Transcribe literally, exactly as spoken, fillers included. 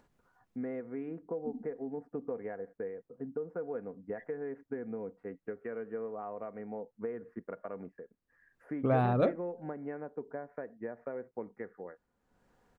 Me vi como que unos tutoriales de eso. Entonces, bueno, ya que es de noche, yo quiero yo ahora mismo ver si preparo mi cena. Si yo no Claro. llego mañana a tu casa, ya sabes por qué fue.